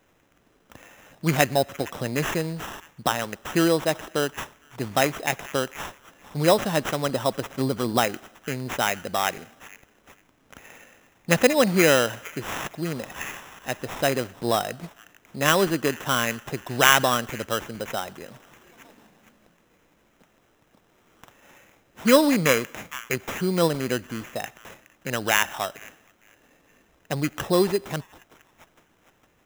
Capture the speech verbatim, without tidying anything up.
We had multiple clinicians, biomaterials experts, device experts, and we also had someone to help us deliver light inside the body. Now, if anyone here is squeamish at the sight of blood, now is a good time to grab onto the person beside you. Here we make a two millimeter defect in a rat heart, and we close it temp-